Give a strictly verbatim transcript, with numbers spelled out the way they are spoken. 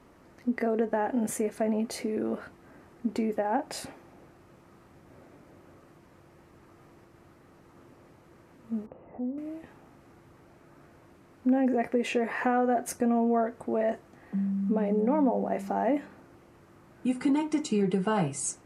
go to that and see if I need to do that. Okay. I'm not exactly sure how that's going to work with my normal Wi-Fi. You've connected to your device.